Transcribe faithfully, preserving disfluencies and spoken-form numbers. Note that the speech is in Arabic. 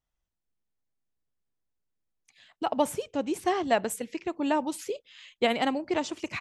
لا بسيطة، دي سهلة، بس الفكرة كلها بصي، يعني أنا ممكن أشوف لك